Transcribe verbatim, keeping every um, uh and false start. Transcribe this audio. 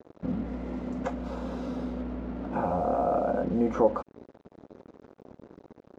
uh, neutral